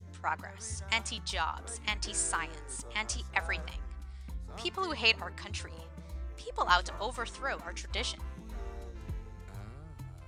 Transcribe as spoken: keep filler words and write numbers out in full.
anti-progress, anti-jobs, anti-science, anti-everything. People who hate our country. People out to overthrow our tradition.